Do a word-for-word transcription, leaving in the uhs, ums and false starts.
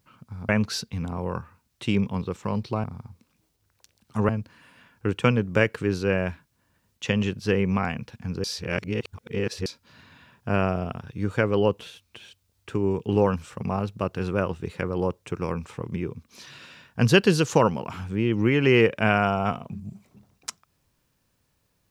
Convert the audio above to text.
uh, ranks in our team on the front line. Uh, ran, returned it back with a changed their mind, and this uh, is uh, you have a lot to learn from us, but as well we have a lot to learn from you, and that is the formula. We really uh,